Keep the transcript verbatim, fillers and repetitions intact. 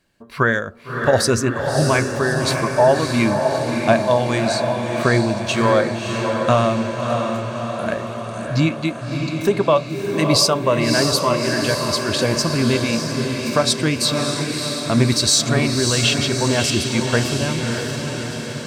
prayer. Paul says, in all my prayers for all of you, I always pray with joy. Um, uh, do, you, do, you, do you think about maybe somebody, and I just want to interject this for a second, somebody who maybe frustrates you, uh, maybe it's a strained relationship. Let me ask you this, do you pray for them?